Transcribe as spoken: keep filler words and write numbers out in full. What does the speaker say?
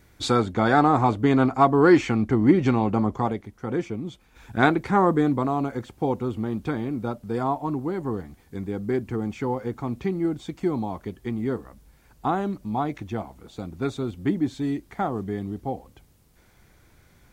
says Guyana has been an aberration to regional democratic traditions, and Caribbean banana exporters maintain that they are unwavering in their bid to ensure a continued secure market in Europe. I'm Mike Jarvis, and this is B B C Caribbean Report.